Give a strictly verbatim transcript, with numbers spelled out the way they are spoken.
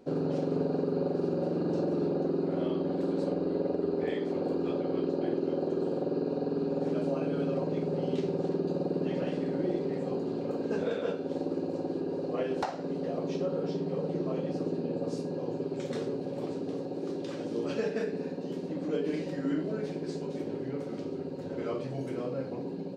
Die, die, wo da die Höhe, wo ich das Wort in der Höhe, genau die, wo wir da